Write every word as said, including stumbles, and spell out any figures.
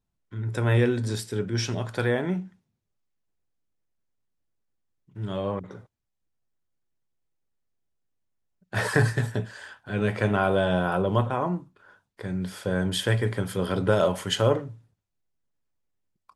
انت ميال للديستريبيوشن اكتر يعني؟ اه. انا كان على على مطعم، كان في، مش فاكر كان في الغردقة او في شرم.